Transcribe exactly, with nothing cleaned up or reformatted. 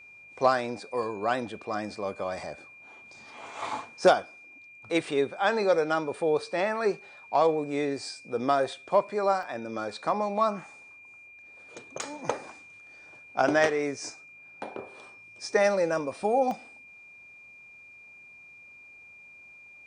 planes or a range of planes like I have. So, if you've only got a number four Stanley, I will use the most popular and the most common one, and that is Stanley number four.